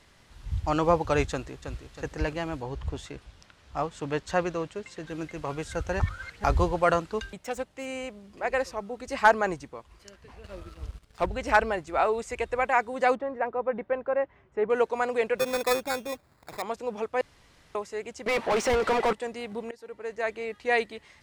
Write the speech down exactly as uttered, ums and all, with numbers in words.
अनुभव करते आम बहुत खुशी आ शुभेच्छा भी दौचु से जमी भविष्य में आगू को बढ़ंतु। इच्छा शक्ति आगे सब किसी हार मानिज सब किसी हार मानिज आउ से केते बाट आगू जाऊँ डिपेंड करे से लोक मान एंटरटेनमेंट करूँ समस्त को भल पाए तो से किसी भी पैसा इनकम कर भुवनेश्वर जहाँकि ठिया